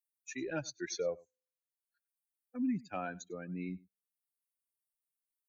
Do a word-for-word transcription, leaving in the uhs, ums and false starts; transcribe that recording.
She asked herself, "How many times do I need